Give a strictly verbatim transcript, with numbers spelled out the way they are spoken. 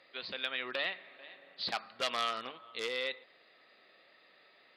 വസല്ലമയുടെ ശബ്ദമാണ് ഏറ്റവും